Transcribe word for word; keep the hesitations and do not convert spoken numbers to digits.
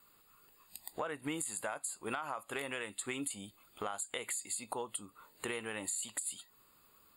What it means is that we now have three hundred twenty plus x is equal to three hundred sixty.